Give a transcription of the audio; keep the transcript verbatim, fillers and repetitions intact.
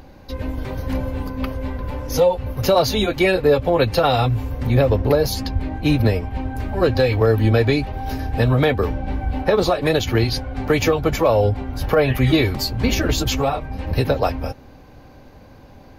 So, until I see you again at the appointed time, you have a blessed evening or a day wherever you may be. And remember, Heaven's Light Ministries, Preacher on Patrol, is praying for you. So be sure to subscribe and hit that like button.